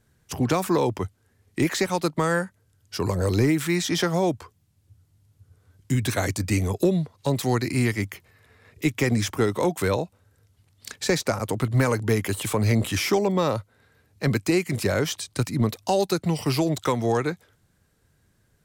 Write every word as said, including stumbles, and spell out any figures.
is goed aflopen. Ik zeg altijd maar, zolang er leven is, is er hoop. U draait de dingen om, antwoordde Erik. Ik ken die spreuk ook wel. Zij staat op het melkbekertje van Henkje Schollema en betekent juist dat iemand altijd nog gezond kan worden